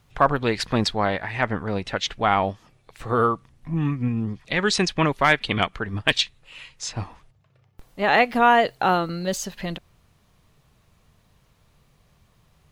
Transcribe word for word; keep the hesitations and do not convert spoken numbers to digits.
probably explains why I haven't really touched WoW for mm, ever since one oh five came out, pretty much. So, yeah, I got um, Mists of Pandaria